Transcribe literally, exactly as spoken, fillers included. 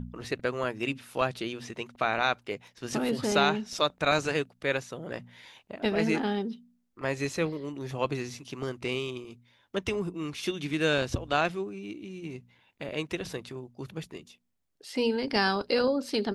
quando você pega uma gripe forte aí, você tem que parar, porque se você Pois forçar, é, só atrasa a recuperação, né? É, é mas, e- verdade. mas esse é um um dos hobbies assim, que mantém, mantém um, um estilo de vida saudável e, e é é interessante, eu curto bastante. Sim, legal. Eu, sim,